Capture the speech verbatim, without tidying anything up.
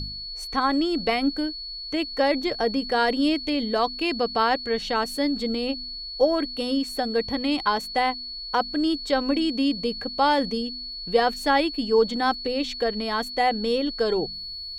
स्थानी बैंक ते कर्ज अधिकारियें ते लौह्के बपार प्रशासन जनेह् होर केई संगठनें आस्तै अपनी चमड़ी दी दिक्ख भाल दी व्यावसायिक योजना पेश करने आस्तै मेल करो।